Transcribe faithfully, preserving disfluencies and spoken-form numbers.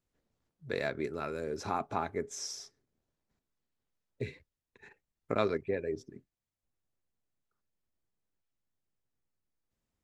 But yeah, I've eaten a lot of those Hot Pockets. When I was a kid, I used to.